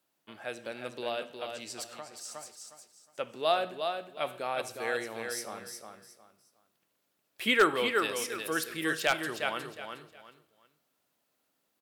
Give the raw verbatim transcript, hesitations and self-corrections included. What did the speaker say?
has been the blood of Jesus Christ. The blood of God's very own Son. Peter wrote this in First Peter chapter one.